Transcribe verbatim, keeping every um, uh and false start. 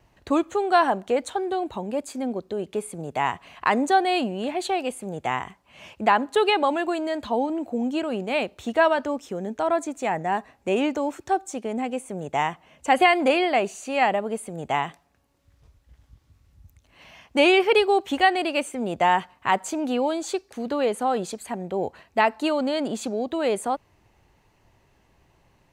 돌풍과 함께 천둥, 번개 치는 곳도 있겠습니다. 안전에 유의하셔야겠습니다. 남쪽에 머물고 있는 더운 공기로 인해 비가 와도 기온은 떨어지지 않아 내일도 후텁지근하겠습니다. 자세한 내일 날씨 알아보겠습니다. 내일 흐리고 비가 내리겠습니다. 아침 기온 십구 도에서 이십삼 도, 낮 기온은 이십오 도에서